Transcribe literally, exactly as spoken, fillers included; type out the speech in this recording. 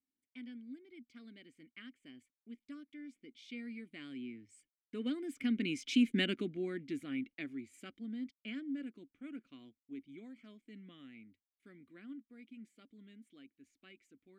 and unlimited telemedicine access with doctors that share your values. The Wellness Company's Chief Medical Board designed every supplement and medical protocol with your health in mind. From groundbreaking supplements like the Spike Support